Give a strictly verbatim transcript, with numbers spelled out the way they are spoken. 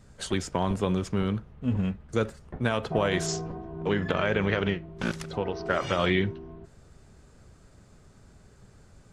actually spawns on this moon. Mm-hmm. That's now twice we've died and we haven't even total scrap value.